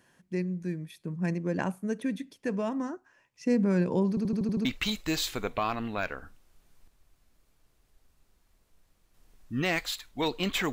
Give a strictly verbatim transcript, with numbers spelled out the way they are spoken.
derini duymuştum. Hani böyle aslında çocuk kitabı ama şey böyle oldu. Repeat this for the bottom letter. Next, we'll inter